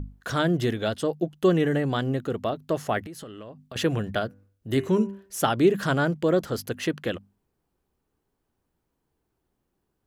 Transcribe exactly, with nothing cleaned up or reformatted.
खान जिर्गाचो उक्तो निर्णय मान्य करपाक तो फाटीं सरलो अशें म्हण्टात, देखून साबीर खानान परत हस्तक्षेप केलो.